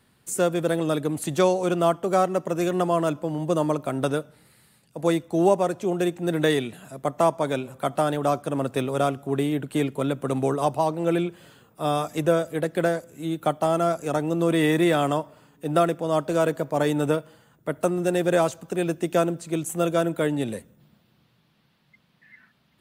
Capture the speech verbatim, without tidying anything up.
വിവരങ്ങൾ നൽകും. സിജോ, ഒരു നാട്ടുകാരൻ്റെ പ്രതികരണമാണ് അല്പം മുമ്പ് നമ്മൾ കണ്ടത്. അപ്പോൾ ഈ കൂവ പറിച്ചുകൊണ്ടിരിക്കുന്നതിനിടയിൽ പട്ടാപ്പകൽ കട്ടാനയുടെ ആക്രമണത്തിൽ ഒരാൾ കൂടി ഇടുക്കിയിൽ കൊല്ലപ്പെടുമ്പോൾ ആ ഭാഗങ്ങളിൽ ഇത് ഇടയ്ക്കിടെ ഈ കട്ടാന ഇറങ്ങുന്ന ഒരു ഏരിയയാണോ എന്താണ് ഇപ്പോൾ നാട്ടുകാരൊക്കെ പറയുന്നത്? പെട്ടെന്ന് തന്നെ ഇവരെ ആശുപത്രിയിൽ എത്തിക്കാനും ചികിത്സ നൽകാനും കഴിഞ്ഞില്ലേ?